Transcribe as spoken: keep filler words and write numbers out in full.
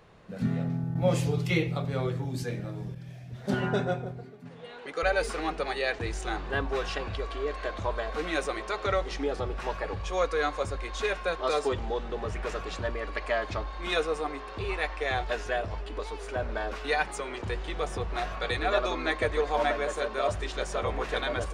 Most volt két napja, hogy húsz éve volt. Mikor először mondtam, hogy erdélyi iszlám, nem volt senki, aki értett, haver, hogy mi az, amit akarok, és mi az, amit makerok. És volt olyan fasz, akit sértett, az, az, hogy mondom az igazat, és nem érdekel, csak mi az az, amit érek el. Ezzel a kibaszott slammel játszom, mint egy kibaszott nepper. Én eladom neked jól, ha megveszed, de azt is leszarom, hogyha nem ezt